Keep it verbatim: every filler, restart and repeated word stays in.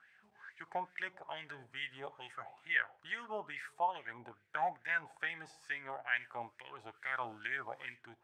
You can click on the video over here. You will be following the back then famous singer and composer Karel Leeuwen into